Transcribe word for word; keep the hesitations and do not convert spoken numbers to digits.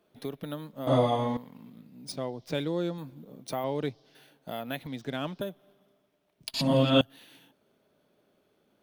Turpinam uh, savu ceļojumu cauri uh, Nehemijas grāmatai. Un, uh,